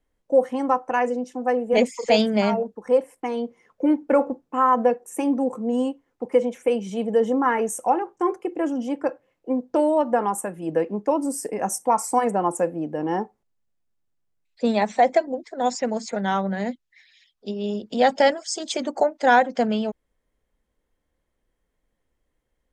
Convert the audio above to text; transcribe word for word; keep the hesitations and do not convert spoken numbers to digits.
correndo atrás, a gente não vai viver refém, no né? alto, refém, com preocupada, sem dormir, porque a gente fez dívidas demais. Olha o tanto que prejudica em toda a nossa vida, em todas as situações da nossa vida, né? Sim, afeta muito o nosso emocional, né? E, e até no sentido contrário também,